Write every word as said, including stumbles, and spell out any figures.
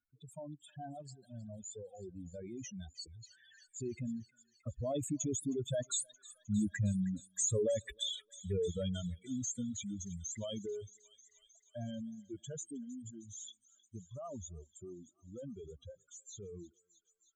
The font has and also all the variation accents. So you can apply features to the text, you can select the dynamic instance using a slider, and the tester uses the browser to render the text. So